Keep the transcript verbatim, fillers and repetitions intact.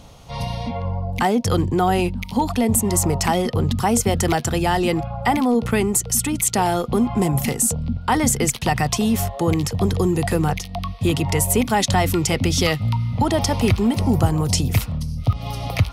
Alt und neu, hochglänzendes Metall und preiswerte Materialien, Animal Print, Street Style und Memphis. Alles ist plakativ, bunt und unbekümmert. Hier gibt es Zebrastreifenteppiche oder Tapeten mit U-Bahn-Motiv.